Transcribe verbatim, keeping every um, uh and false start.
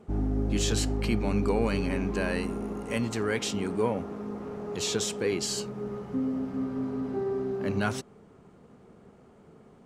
You just keep on going, and uh, any direction you go, it's just space and nothing.